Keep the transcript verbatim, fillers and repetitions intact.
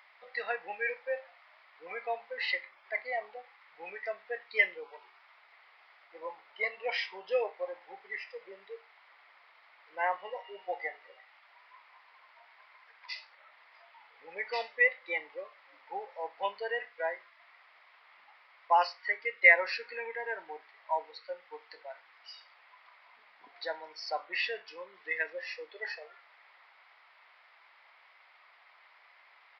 উৎপত্তি হয় ভূমিরূপের ভূমিকম্পের, সেটাকে আমরা ভূমিকম্পের কেন্দ্র বলি, এবং কেন্দ্রের সোজা উপরে ভূপৃষ্ঠ বিন্দুর নাম হলো উপকেন্দ্র। ভূমিকম্পের কেন্দ্র ভূ অভ্যন্তরের প্রায় পাঁচ থেকে তেরোশো কিলোমিটারের মধ্যে অবস্থান করতে পারে। যেমন ছাব্বিশে জুন দুই হাজার সতেরো সালে